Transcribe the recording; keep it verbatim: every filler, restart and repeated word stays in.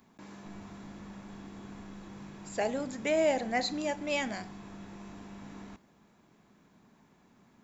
салют сбер нажми отмена